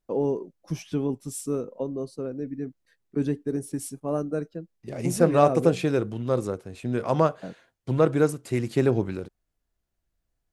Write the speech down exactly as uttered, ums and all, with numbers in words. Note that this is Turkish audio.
O kuş cıvıltısı, ondan sonra ne bileyim böceklerin sesi falan derken Ya huzur insan ya rahatlatan abi. şeyler bunlar zaten. Şimdi ama Yani bunlar biraz da tehlikeli hobiler.